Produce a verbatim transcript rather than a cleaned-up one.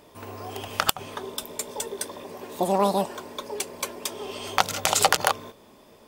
He's away again.